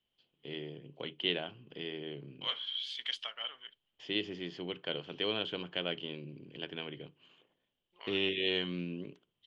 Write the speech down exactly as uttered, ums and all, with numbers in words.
eh, cualquiera. eh, Pues sí que está caro, ¿eh? sí, sí, sí, súper caro. Santiago es una de las ciudades más caras aquí en, en Latinoamérica. Joder. Eh,